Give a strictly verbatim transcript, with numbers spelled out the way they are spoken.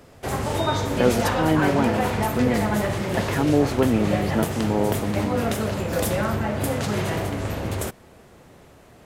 There was a time when winning, a camel's winning was nothing more than winning.